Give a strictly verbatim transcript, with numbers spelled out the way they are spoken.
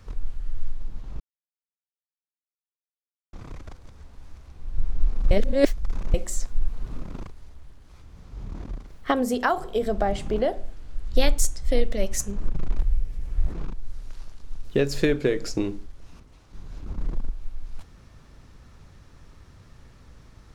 Haben Sie auch Ihre Beispiele? Jetzt Filplexen. Jetzt Filplexen.